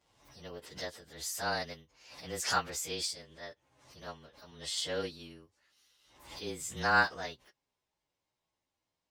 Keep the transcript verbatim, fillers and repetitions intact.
you know, with the death of their son, and in this conversation that, you know, I'm, I'm gonna show you is not like